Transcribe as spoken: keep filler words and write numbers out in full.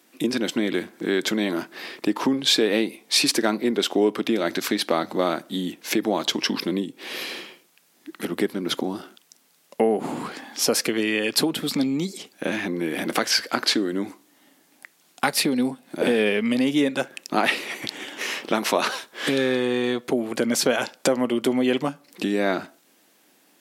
internationale øh, turneringer. Det er kun Serie A. Sidste gang Inter scorede på direkte frispark var i februar to tusind og ni. Vil du gætte, hvem der scorede? Åh, oh, så skal vi to tusind og ni. Ja, han, øh, han er faktisk aktiv endnu. Aktiv nu, ja. øh, men ikke i Inter. Nej, langt fra. Øh, Bo, den er svær. Der må du, du må hjælpe mig. Det er